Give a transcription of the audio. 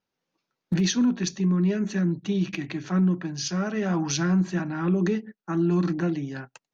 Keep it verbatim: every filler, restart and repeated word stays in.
Vi sono testimonianze antiche che fanno pensare a usanze analoghe all'ordalia.